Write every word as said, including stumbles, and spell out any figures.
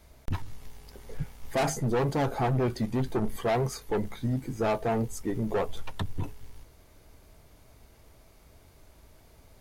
Fastensonntag handelt die Dichtung Francks vom Krieg Satans gegen Gott.